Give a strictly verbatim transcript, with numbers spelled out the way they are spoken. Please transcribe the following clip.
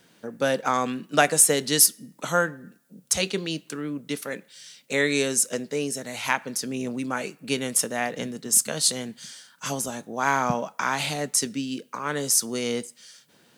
But um, like I said, just her taking me through different areas and things that had happened to me, and we might get into that in the discussion. I was like, wow, I had to be honest with